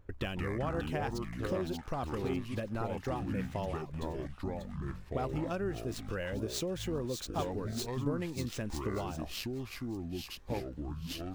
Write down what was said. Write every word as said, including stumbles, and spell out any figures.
Put down your water cask, close it properly, that not a drop may fall out. While he utters this prayer, the sorcerer looks upwards, burning incense the while.